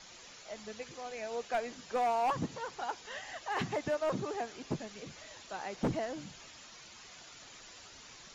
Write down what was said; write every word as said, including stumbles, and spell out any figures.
and the next morning I woke up, it's gone. I don't know who have eaten it, but I guess